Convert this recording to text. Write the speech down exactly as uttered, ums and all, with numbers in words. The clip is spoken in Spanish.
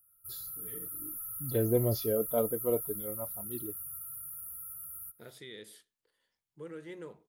eh, ya es demasiado tarde para tener una familia. Así es. Bueno, Gino,